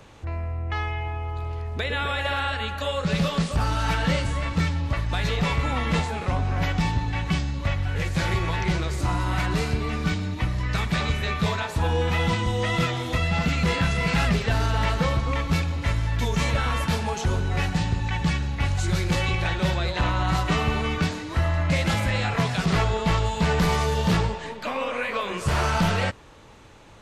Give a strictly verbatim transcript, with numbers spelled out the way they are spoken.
Ven a bailar y corre González, bailemos juntos el rock, este ritmo que nos sale tan feliz del corazón. Y verás que a mi lado tú dirás como yo, si hoy no pica lo bailado, que no sea rock and roll. Corre González.